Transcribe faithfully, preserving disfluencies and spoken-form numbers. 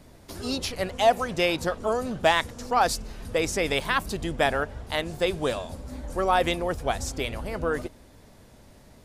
each and every day to earn back trust. They say they have to do better, and they will. We're live in Northwest. Daniel Hamburg.